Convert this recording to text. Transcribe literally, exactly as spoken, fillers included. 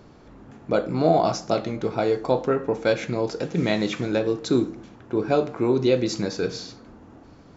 but more are starting to hire corporate professionals at the management level too to help grow their businesses